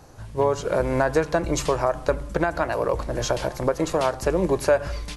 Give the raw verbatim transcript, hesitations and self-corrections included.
որ նա ջրտան ինչ որ հարց բնական է որ օգնել է շատ հարցում, բայց ինչ որ հարցերում գուցե